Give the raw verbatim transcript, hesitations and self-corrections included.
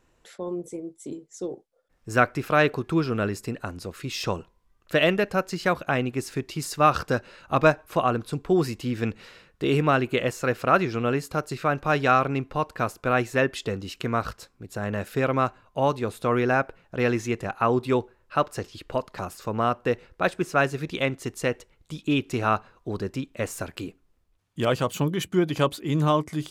Von sind sie so. Sagt die freie Kulturjournalistin Ann-Sophie Scholl. Verändert hat sich auch einiges für Tis Wachter, aber vor allem zum Positiven. Der ehemalige S R F-Radiojournalist hat sich vor ein paar Jahren im Podcast-Bereich selbstständig gemacht. Mit seiner Firma Audio Story Lab realisiert er Audio, hauptsächlich Podcast-Formate, beispielsweise für die N Z Z, die E T H oder die S R G. Ja, ich habe es schon gespürt. Ich habe es inhaltlich